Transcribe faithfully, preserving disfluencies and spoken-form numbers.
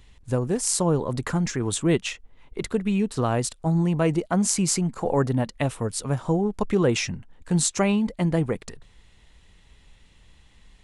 Though this soil of the country was rich, it could be utilized only by the unceasing coordinate efforts of a whole population, constrained and directed.